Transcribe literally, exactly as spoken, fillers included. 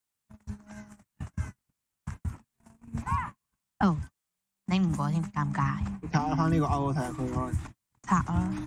哦，你唔過添，尷尬。睇下翻呢個勾，睇下佢可能拆啦。